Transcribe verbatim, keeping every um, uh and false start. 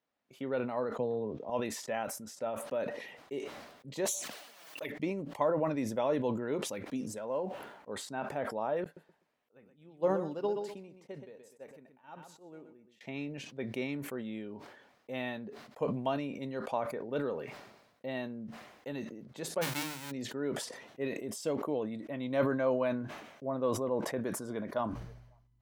he read an article, all these stats and stuff, but it just like being part of one of these valuable groups like Beat Zello or Snappack Live, like you learn little teeny tidbits that can absolutely change the game for you and put money in your pocket, literally. And and it, it, just by being in these groups, it, it's so cool. You, and you never know when one of those little tidbits is going to come.